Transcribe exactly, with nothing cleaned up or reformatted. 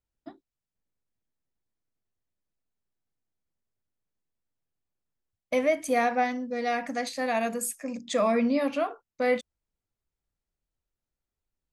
Evet ya ben böyle arkadaşlar arada sıkıldıkça oynuyorum. Böyle